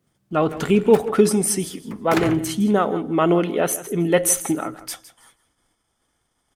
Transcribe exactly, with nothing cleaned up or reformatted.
Laut Drehbuch küssen sich Valentina und Manuel erst im letzten Akt.